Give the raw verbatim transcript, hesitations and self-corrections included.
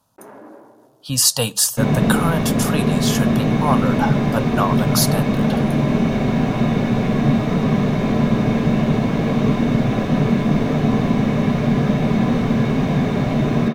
He states that the current treaties should be honored but not extended.